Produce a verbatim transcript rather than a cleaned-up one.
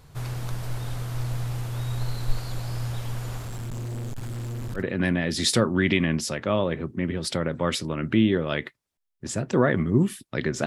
And then as you start reading and it's like, oh, like maybe he'll start at Barcelona B, you're like, is that the right move? Like, is that